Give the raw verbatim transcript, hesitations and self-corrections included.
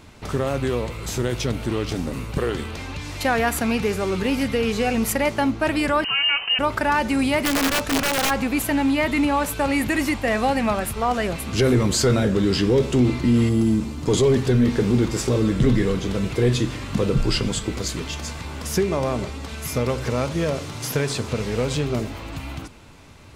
Radio srećan ti rođendan, prvi. Ćao, ja sam Ida iz Lollobrigide i želim sretan prvi rođendan Rock radiju, jedinom rock'n'roll radiju. Vi ste nam jedini ostali, izdržite, volimo vas, Lola i Osman. Želim vam sve najbolje u životu i pozovite me kad budete slavili drugi rođendan i treći, pa da pušemo skupa svječice. Svima vama sa Rock radija srećan prvi rođendan.